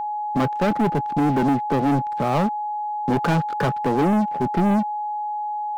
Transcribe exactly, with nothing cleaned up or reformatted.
מצאתי את עצמי במסדרון צר, מוקף כפתורים, חוטים